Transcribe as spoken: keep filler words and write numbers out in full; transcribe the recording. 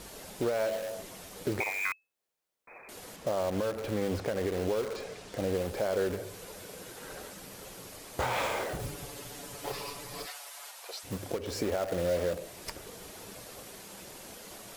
rat is uh, murked means kind of getting worked, kind of getting tattered. Just what you see happening right here.